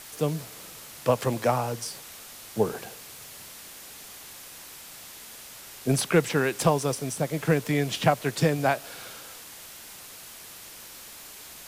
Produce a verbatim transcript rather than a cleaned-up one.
them, but from God's word. In Scripture, it tells us in Second Corinthians chapter ten that